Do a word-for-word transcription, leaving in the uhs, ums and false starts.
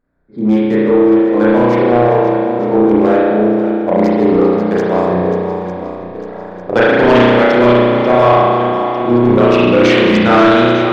A tak to mají pokračovat ta další další vydání.